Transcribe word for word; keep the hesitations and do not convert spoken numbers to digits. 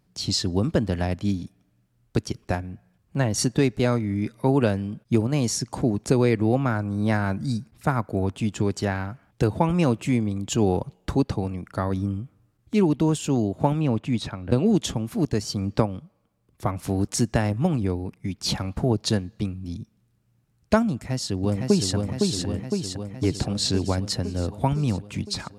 其实文本的来历不简单，那也是对标于欧人尤内斯库这位罗马尼亚裔法国剧作家的荒谬剧名作《秃头女高音》。一如多数荒谬剧场人物重复的行动，仿佛自带梦游与强迫症病理。当你开始问为什么为什么为什么，也同时完成了荒谬剧场。